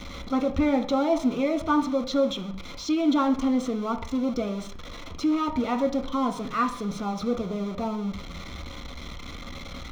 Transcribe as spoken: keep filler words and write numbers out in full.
Like a pair of joyous and irresponsible children, she and John Tennyson walked through the days, too happy ever to pause and ask themselves whither they were going.